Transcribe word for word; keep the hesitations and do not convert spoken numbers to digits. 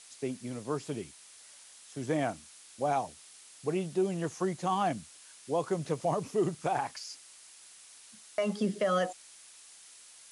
State University. Suzanne, wow, what do you do in your free time? Welcome to Farm Food Facts. Thank you, Phil. It's